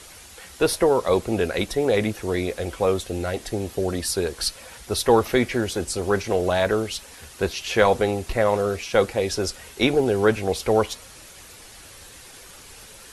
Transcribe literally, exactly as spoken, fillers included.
This store opened in eighteen eighty-three and closed in nineteen forty-six. The store features its original ladders, the shelving, counters, showcases, even the original store